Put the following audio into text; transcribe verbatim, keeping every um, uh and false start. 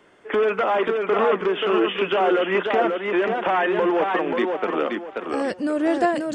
Nurerda